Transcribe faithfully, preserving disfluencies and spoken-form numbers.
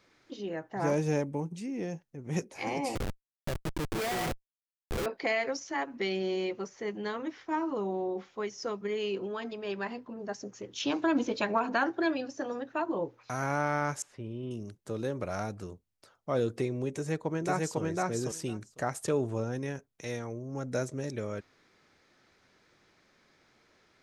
Dia, Já tá? já é bom dia, é verdade. É, eu quero saber, você não me falou, foi sobre um anime aí, uma recomendação que você tinha pra mim, você tinha guardado pra mim, você não me falou. Ah, sim, tô lembrado. Olha, eu tenho muitas Muitas recomendações, mas recomendações. assim, Castlevania é uma das melhores.